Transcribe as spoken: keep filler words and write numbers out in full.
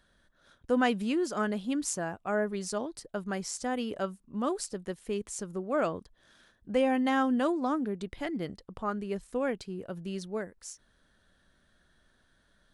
Though my views on ahimsa are a result of my study of most of the faiths of the world, they are now no longer dependent upon the authority of these works.